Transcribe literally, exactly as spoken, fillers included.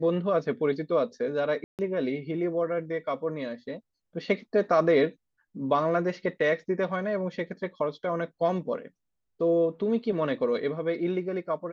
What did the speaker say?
বন্ধু আছে, পরিচিত আছে যারা ইলিগালি হিলি বর্ডার দিয়ে কাপড় নিয়ে আসে। তো সেক্ষেত্রে তাদের বাংলাদেশকে ট্যাক্স দিতে হয় না এবং সেক্ষেত্রে খরচটা অনেক কম পড়ে। তো তুমি কি মনে করো এভাবে ইলিগালি কাপড়